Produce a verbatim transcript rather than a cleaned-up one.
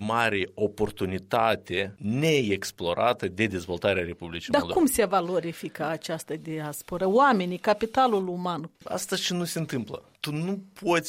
mare oportunitate neexplorată de dezvoltarea Republicii Moldova. Dar cum se valorifică această diasporă? Oamenii, capitalul uman. Asta și nu se întâmplă. Tu nu poți